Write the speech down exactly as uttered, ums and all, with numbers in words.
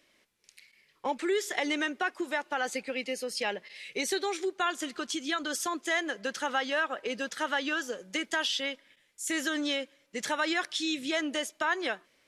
En plus, elle n'est même pas couverte par la sécurité sociale. Et ce dont je vous parle, c'est le quotidien de centaines de travailleurs et de travailleuses détachés, saisonniers, des travailleurs qui viennent d'Espagne